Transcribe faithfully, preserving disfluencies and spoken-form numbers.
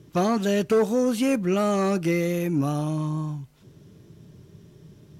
pendait au rosier blanc gaiement.